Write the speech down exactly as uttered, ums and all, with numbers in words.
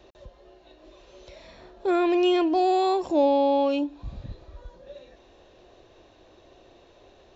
А мне похуй.